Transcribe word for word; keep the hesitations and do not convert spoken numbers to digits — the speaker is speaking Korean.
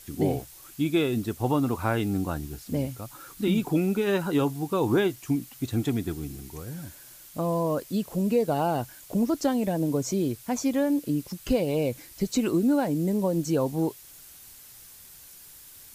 네. 이게 이제 법원으로 가 있는 거 아니겠습니까? 네. 근데 이 공개 여부가 왜 중, 쟁점이 되고 있는 거예요? 어, 이 공개가 공소장이라는 것이 사실은 이 국회에 제출 의무가 있는 건지 여부